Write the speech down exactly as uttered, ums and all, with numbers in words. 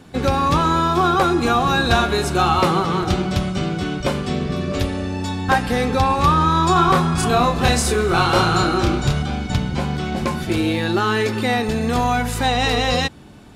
Gone, your love is gone. I can't go on, there's no place to run. Feel like an orphan.